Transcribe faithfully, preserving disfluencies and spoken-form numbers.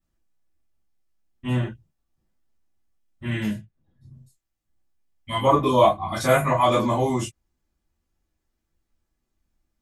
امم. امم. ما برضه عشان احنا ما حضرناهوش.